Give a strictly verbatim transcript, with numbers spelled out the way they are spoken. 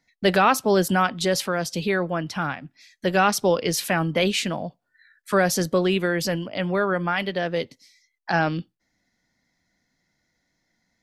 The gospel is not just for us to hear one time. The gospel is foundational for us as believers, and, and we're reminded of it um,